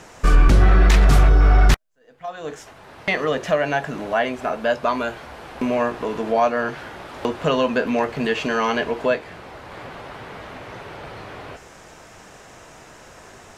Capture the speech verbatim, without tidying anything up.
It probably looks, can't really tell right now because the lighting's not the best, but I'm gonna more of the water. We'll put a little bit more conditioner on it real quick.